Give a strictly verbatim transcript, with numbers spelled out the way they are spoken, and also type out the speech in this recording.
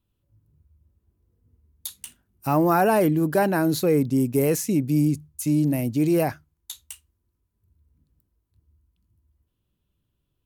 Àwọn ará ìlú Ghana ń sọ èdè Gẹ̀ẹ́sì bíi ti Nàìjíríà.